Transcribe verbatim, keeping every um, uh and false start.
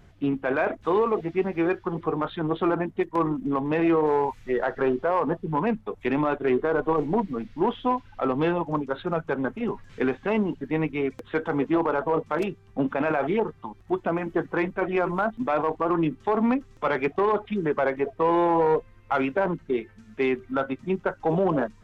instalar todo lo que tiene que ver con información, no solamente con los medios eh, acreditados en este momento. Queremos acreditar a todo el mundo, incluso a los medios de comunicación alternativos. El streaming que tiene que ser transmitido para todo el país, un canal abierto. Justamente en treinta días más va a adoptar un informe para que todo Chile, para que todo habitante de las distintas comunas